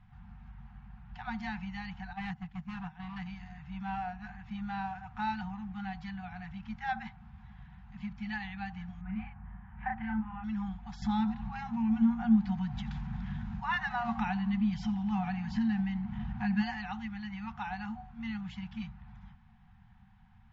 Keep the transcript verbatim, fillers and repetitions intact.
كما جاء في ذلك الآيات الكثيرة عن الله فيما, فيما قاله ربنا جل وعلا في كتابه في ابتلاء عباده المؤمنين حتى ينظر منهم الصابر وينظر منهم المتضجر. وهذا ما وقع للنبي صلى الله عليه وسلم من البلاء العظيم الذي وقع له من المشركين.